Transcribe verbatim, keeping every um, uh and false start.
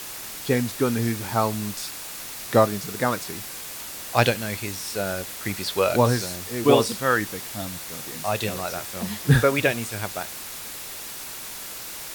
James Gunn, who helmed Guardians of the Galaxy. I don't know his uh, previous work. Well, his, so. it was a very big fan of Guardians. I didn't like that film, but we don't need to have that